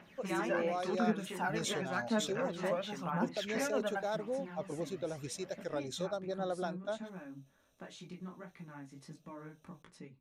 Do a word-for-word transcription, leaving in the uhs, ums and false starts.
Ya hay lecturas que saben que exactas personas también se ha hecho cargo a propósito de las visitas que realizó también a la planta.